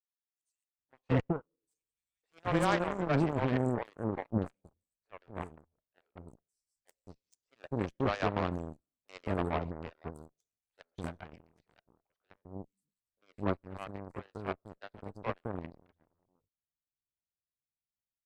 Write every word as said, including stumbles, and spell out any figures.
Siinä oli aina hyvä siinä oli sille pystyy ajamaan neljällä vaihteella semmoisen vähimmäisellä. Niin vaikka on niin kuin